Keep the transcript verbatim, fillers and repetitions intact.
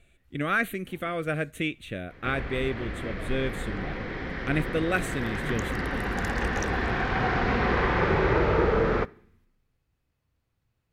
You know, I think if I was a head teacher, I'd be able to observe someone. And if the lesson is just...